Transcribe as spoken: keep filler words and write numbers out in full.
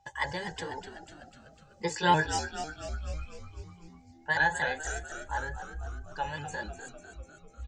Adult to dislodge parasites or commensals.